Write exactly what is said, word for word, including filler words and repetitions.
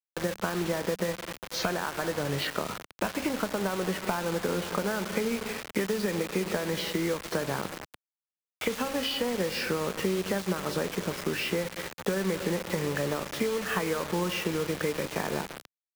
برمیگرده به سال اول دانشگاه. وقتی که میخواستم در موردش برنامه درست کنم خیلی یاد زندگی دانشجویی افتادم. کتاب شعرش رو توی یکی از مغازه‌های کتاب فروشی دور میدون انقلاب توی اون هیاهو و شلوغی پیدا کردم.